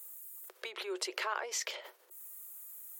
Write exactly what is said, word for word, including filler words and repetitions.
bibliotekarisk,